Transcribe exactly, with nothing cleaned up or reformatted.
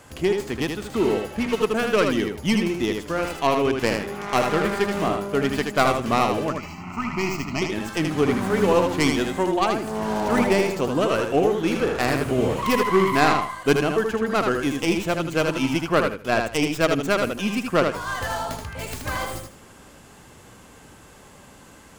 Kids, to get to school, people depend on you. You need the Express Auto Advantage. A thirty-six month, thirty-six thousand mile warranty. Free basic maintenance, including free oil changes for life. Three days to love it or leave it, and more. Get approved now. The number to remember is eight seven seven easy credit. That's eight seven seven easy credit.